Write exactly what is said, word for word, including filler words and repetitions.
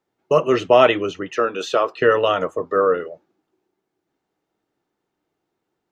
Butler's body was returned to South Carolina for burial.